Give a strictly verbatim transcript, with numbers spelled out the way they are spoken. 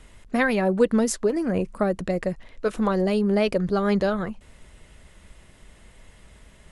"Marry, I would most willingly," cried the beggar, "but for my lame leg and blind eye."